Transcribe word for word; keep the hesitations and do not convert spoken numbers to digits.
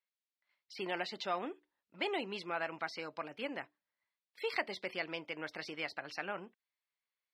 Si no lo has hecho aún, ven hoy mismo a dar un paseo por la tienda. Fíjate especialmente en nuestras ideas para el salón.